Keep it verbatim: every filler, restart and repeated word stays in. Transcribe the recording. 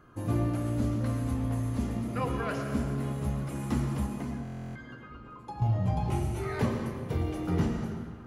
No pressure.